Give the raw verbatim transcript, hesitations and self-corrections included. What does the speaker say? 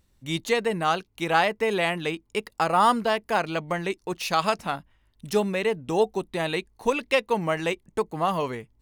ਬਗੀਚੇ ਦੇ ਨਾਲ ਕਿਰਾਏ 'ਤੇ ਲੈਣ ਲਈ ਇੱਕ ਆਰਾਮਦਾਇਕ ਘਰ ਲੱਭਣ ਲਈ ਉਤਸ਼ਾਹਤ ਹਾਂ ਜੋ ਮੇਰੇ ਦੋ ਕੁੱਤਿਆਂ ਲਈ ਖੁੱਲ੍ਹ ਕੇ ਘੁੰਮਣ ਲਈ ਢੁਕਵਾਂ ਹੋਵੇ।